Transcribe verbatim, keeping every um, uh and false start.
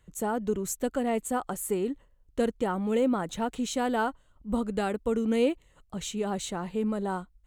चा दुरुस्त करायचा असेल तर त्यामुळे माझ्या खिशाला भगदाड पडू नये अशी आशा आहे मला.